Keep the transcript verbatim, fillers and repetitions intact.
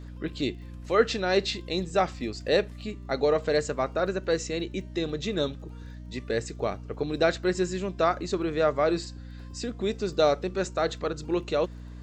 Porque Fortnite em desafios. Epic agora oferece avatares da P S N e tema dinâmico de P S quatro. A comunidade precisa se juntar e sobreviver a vários circuitos da tempestade para desbloquear